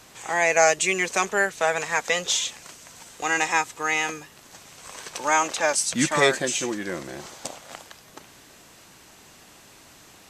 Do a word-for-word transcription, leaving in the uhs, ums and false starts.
Alright, uh, Junior Thumper, five and a half inch, one and a half gram, round test. You charge. Pay attention to what you're doing, man.